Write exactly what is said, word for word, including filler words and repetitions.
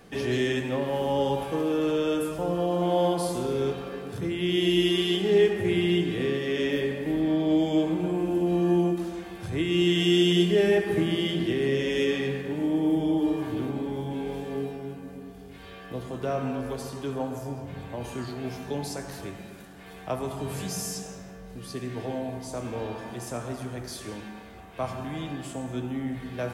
J'ai notre France, priez, priez pour nous, priez, priez pour nous. Notre-Dame, nous voici devant vous en ce jour consacré. À votre Fils, nous célébrons sa mort et sa résurrection. Par lui, nous sont venus la vie.